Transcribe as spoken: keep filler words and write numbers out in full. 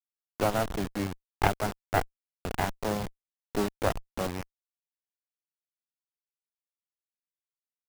Gonna pergi abang tak aku buat bagi